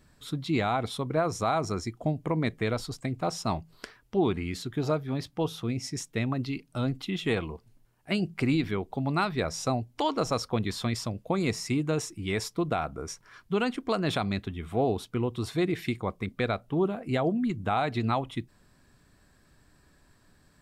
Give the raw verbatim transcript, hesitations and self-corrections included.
de ar sobre as asas e comprometer a sustentação. Por isso que os aviões possuem sistema de antigelo. É incrível como na aviação todas as condições são conhecidas e estudadas. Durante o planejamento de voo, os pilotos verificam a temperatura e a umidade na altitude